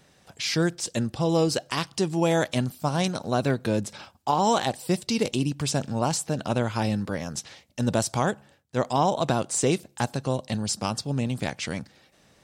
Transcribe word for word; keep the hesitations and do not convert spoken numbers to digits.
Shirts and polos, activewear, and fine leather goods, all at fifty to eighty percent less than other high-end brands. And the best part? They're all about safe, ethical, and responsible manufacturing.